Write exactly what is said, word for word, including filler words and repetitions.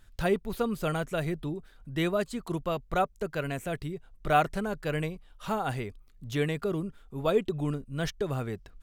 थाईपुसम सणाचा हेतू देवाची कृपा प्राप्त करण्यासाठी प्रार्थना करणे हा आहे, जेणेकरून वाईट गुण नष्ट व्हावेत.